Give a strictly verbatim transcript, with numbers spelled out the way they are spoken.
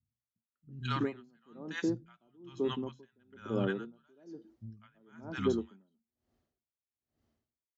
Los rinocerontes adultos no poseen depredadores naturales, además de los humanos.